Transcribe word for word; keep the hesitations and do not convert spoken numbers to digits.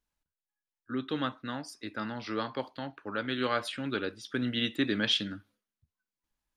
L'auto-maintenance est un enjeu important pour l'amélioration de la disponibilité des machines.